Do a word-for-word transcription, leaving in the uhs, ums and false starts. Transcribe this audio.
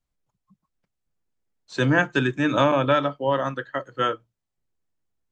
سمعت الاتنين، اه لا لا، حوار عندك حق فعلا.